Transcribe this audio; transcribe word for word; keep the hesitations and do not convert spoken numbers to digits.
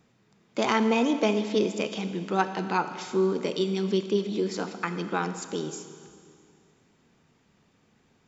There are many benefits that can be brought about through the innovative use of underground space.